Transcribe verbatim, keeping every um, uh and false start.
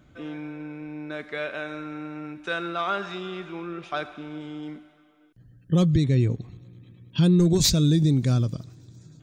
إنك أنت العزيز الحكيم. ربي قيو هنوغو سلدين قالدا